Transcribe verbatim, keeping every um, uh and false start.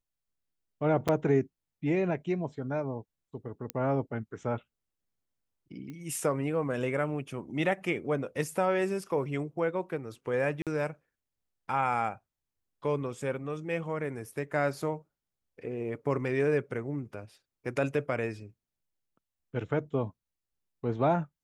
Hola, Patri. Bien, aquí emocionado, súper preparado para empezar. Listo, amigo, me alegra mucho. Mira que, bueno, esta vez escogí un juego que nos puede ayudar a conocernos mejor, en este caso, eh, por medio de preguntas. ¿Qué tal te parece? Perfecto. Pues va,